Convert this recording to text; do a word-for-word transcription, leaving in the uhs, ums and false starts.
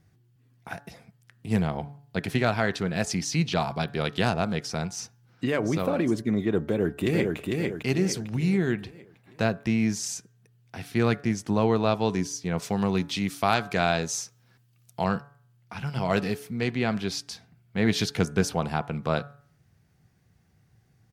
I, you know, like if he got hired to an S E C job, I'd be like, yeah, that makes sense. Yeah, we so thought he was going to get a better gig. Better gig. It is weird that these, I feel like these lower level, these, you know, formerly G five guys aren't, I don't know, are they, if maybe I'm just, maybe it's just because this one happened, but